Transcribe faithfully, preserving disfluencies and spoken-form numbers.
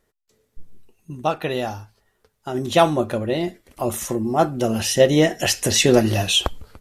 Va crear, amb Jaume Cabré, el format de la sèrie Estació d'enllaç.